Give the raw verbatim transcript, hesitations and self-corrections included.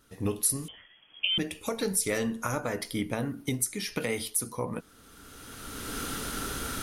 nutzen, mit potenziellen Arbeitgebern ins Gespräch zu kommen.